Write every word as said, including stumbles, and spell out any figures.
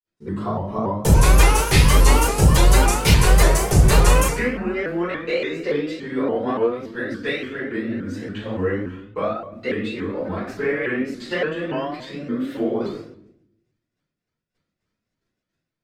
The car but they all my experience, marketing force.